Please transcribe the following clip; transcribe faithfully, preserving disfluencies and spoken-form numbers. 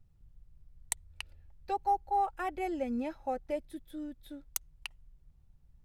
To kɔkɔ aɖe le nye xɔ te tututu.